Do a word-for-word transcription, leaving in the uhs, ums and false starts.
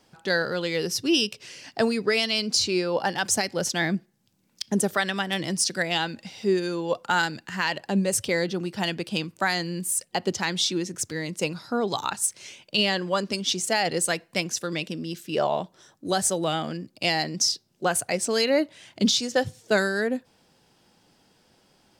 earlier this week, and we ran into an Upside listener. It's a friend of mine on Instagram who um, had a miscarriage, and we kind of became friends at the time she was experiencing her loss. And one thing she said is like, thanks for making me feel less alone and less isolated. And she's the third